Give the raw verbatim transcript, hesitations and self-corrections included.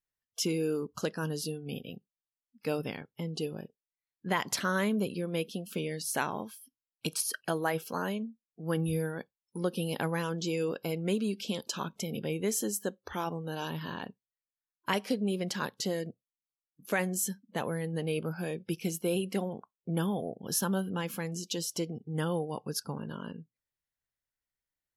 to click on a Zoom meeting. Go there and do it. That time that you're making for yourself, it's a lifeline when you're looking around you and maybe you can't talk to anybody. This is the problem that I had. I couldn't even talk to friends that were in the neighborhood because they don't know. Some of my friends just didn't know what was going on.